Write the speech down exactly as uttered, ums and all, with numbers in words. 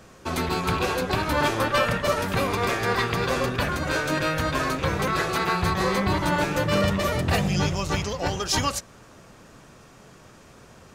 Emily was little older, she was